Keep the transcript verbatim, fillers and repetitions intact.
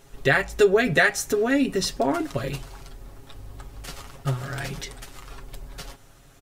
That's the way. That's the way. The spawn way. Alright.